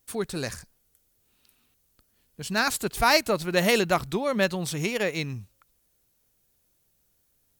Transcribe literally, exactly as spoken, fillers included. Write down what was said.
voor te leggen. Dus naast het feit dat we de hele dag door met onze Here in